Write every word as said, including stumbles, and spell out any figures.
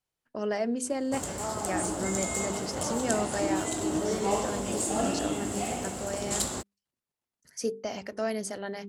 olemiselle. Ja sitten mä miettinyt, että just esim. Jooga ja meditointi voisi olla niitä tapoja. Ja sitten ehkä toinen sellainen